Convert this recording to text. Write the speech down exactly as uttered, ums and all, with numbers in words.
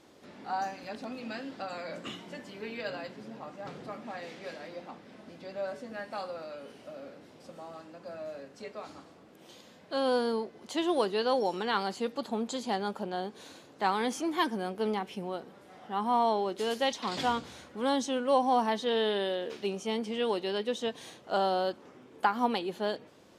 呃，亚琼，你们呃这几个月来就是好像状态越来越好，你觉得现在到了呃什么那个阶段吗？呃，其实我觉得我们两个其实不同之前呢，可能两个人心态可能更加平稳。然后我觉得在场上，无论是落后还是领先，其实我觉得就是呃打好每一分。